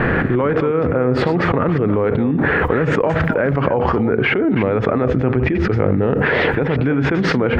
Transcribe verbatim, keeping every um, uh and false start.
Leute äh, Songs von anderen Leuten und das ist oft einfach auch schön, mal das anders interpretiert zu hören. Ne? Das hat Little Sims zum Beispiel